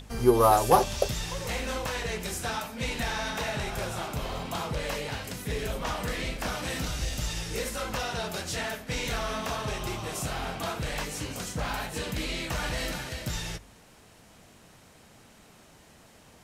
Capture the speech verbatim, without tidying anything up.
Your, uh, what?